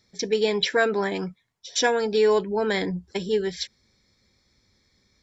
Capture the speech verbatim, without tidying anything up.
to begin trembling, showing the old woman that he was